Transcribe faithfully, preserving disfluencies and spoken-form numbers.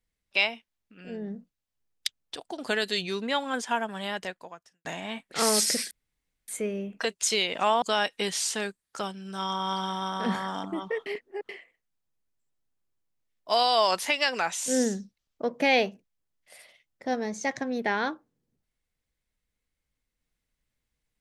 게? 음, 응. 조금 그래도 유명한 사람을 해야 될 것 같은데. 어, 그치. 그치? 어, 가 있을까나. 어, 생각났어. 응. 오케이. 그러면 시작합니다.